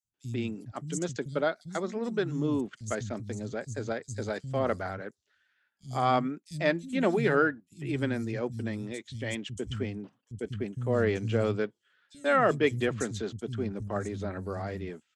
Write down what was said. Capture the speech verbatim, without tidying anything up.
being optimistic, but I, I was a little bit moved by something as I as I as I thought about it. Um, and you know, we heard even in the opening exchange between between Corey and Joe that there are big differences between the parties on a variety of